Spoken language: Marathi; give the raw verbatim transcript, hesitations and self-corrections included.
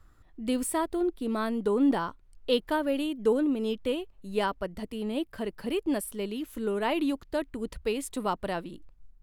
दिवसातून किमान दोनदा, एका वेळी दोन मिनिटे या पद्धतीने खरखरीत नसलेली फ्लोराईडयुक्त टूथपेस्ट वापरावी.